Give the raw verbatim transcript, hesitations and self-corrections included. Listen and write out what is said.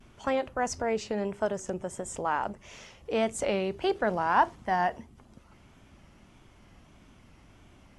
Plant Respiration and Photosynthesis Lab. It's a paper lab that